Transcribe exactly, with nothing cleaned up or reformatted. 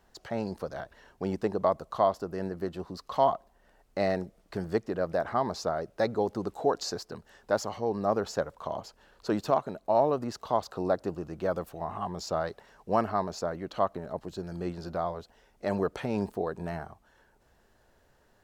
is paying for that. When you think about the cost of the individual who's caught and convicted of that homicide, that go through the court system. That's a whole nother set of costs. So you're talking all of these costs collectively together for a homicide, one homicide, you're talking upwards in the millions of dollars, and we're paying for it now.